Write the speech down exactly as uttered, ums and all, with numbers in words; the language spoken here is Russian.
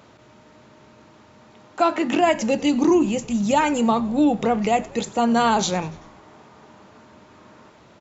Как играть в эту игру, если я не могу управлять персонажем?